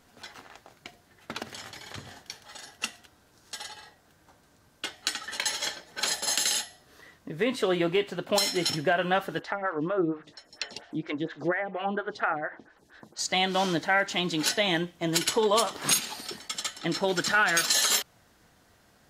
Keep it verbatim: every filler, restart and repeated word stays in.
Eventually you'll get to the point that if you've got enough of the tire removed, you can just grab onto the tire, stand on the tire changing stand, and then pull up and pull the tire